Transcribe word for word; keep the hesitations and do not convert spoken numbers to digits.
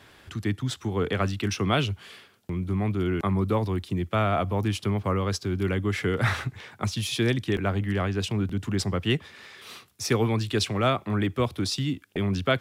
toutes et tous pour éradiquer le chômage. On demande un mot d'ordre qui n'est pas abordé justement par le reste de la gauche institutionnelle, qui est la régularisation de, de tous les sans-papiers. Ces revendications-là, on les porte aussi et on ne dit pas